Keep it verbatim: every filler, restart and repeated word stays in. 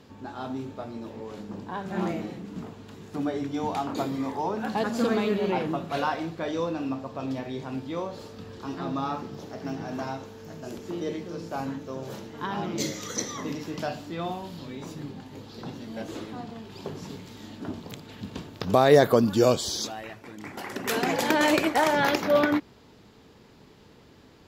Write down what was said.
na aming Panginoon. Amen. Sumainyo ang Panginoon at sumainyo rin. At pagpalain kayo ng makapangyarihang Diyos, ang Ama at ng Anak at ng Espiritu Santo. Amen. Felicitasyon. Felicitasyon. Vaya con Dios. Vaya con Dios. Vaya con